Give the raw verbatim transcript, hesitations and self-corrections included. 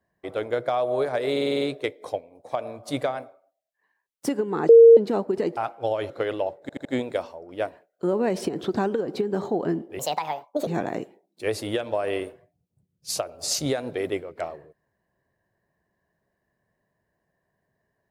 其頓嘅教會喺極窮困之間，這個馬其頓教會在額外佢樂捐嘅厚恩，額外顯出他樂捐嘅厚恩。你寫低佢，接下來，這是因為神施恩俾呢個教會。